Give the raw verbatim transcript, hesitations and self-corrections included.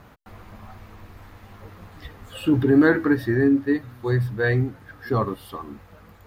Su primer presidente fue Sveinn Björnsson.